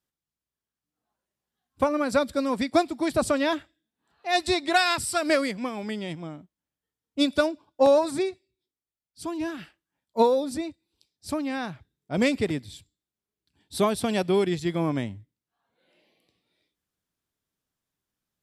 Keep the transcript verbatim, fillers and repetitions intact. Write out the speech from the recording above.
Fala mais alto que eu não ouvi. Quanto custa sonhar? É de graça, meu irmão, minha irmã. Então, ouse sonhar. Ouse sonhar. Amém, queridos? Só os sonhadores digam amém.